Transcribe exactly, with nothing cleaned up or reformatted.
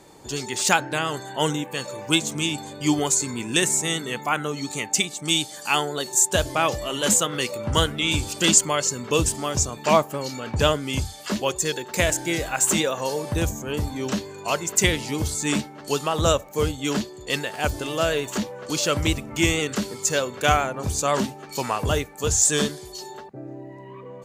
Dream get shot down, only fan can reach me. You won't see me listen if I know you can't teach me. I don't like to step out unless I'm making money. Street smarts and book smarts, I'm far from a dummy. Walk to the casket, I see a whole different you. All these tears you see was my love for you. In the afterlife, we shall meet again and tell God I'm sorry for my life of sin.